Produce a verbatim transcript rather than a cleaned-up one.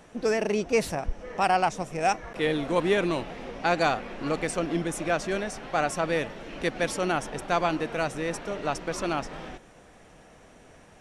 de riqueza para la sociedad. Que el gobierno haga lo que son investigaciones para saber qué personas estaban detrás de esto, las personas